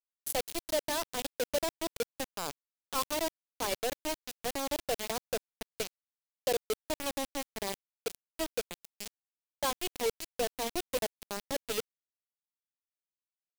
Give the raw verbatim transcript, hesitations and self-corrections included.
सचित्रता आणि कचरा आहार फायबरच्या जीवनावर परिणाम करू शकते तर पृष्ठभागाच्या घरात काही भौतिक रासायनिक गुणधर्मांमध्ये